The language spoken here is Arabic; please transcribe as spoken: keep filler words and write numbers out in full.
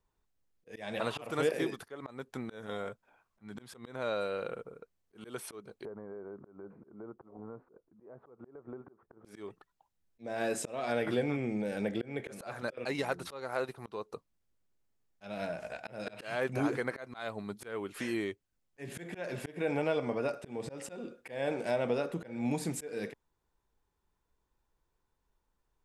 يعني انا شفت ناس كتير حرفيا. بتتكلم عن النت ان ان دي مسمينها الليله السوداء، يعني ليله التلفزيون دي اسود ليله في ليله التلفزيون. ما صراحه انا جلين انا جلين كان احنا اكتر. اي حد اتفرج على الحلقه دي كان متوتر. انا انا انت قاعد مو... كانك قاعد معاهم متزاول في ايه. الفكره الفكره ان انا لما بدات المسلسل، كان انا بداته كان موسم س...